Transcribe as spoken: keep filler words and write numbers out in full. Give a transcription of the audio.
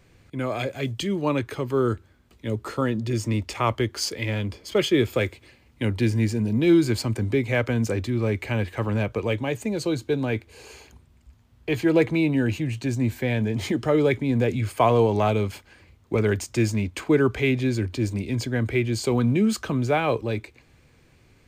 You know, I, I do want to cover, you know, current Disney topics, and especially if like, you know, Disney's in the news, if something big happens, I do like kind of covering that. But like my thing has always been like, if you're like me and you're a huge Disney fan, then you're probably like me in that you follow a lot of, whether it's Disney Twitter pages or Disney Instagram pages. So when news comes out, like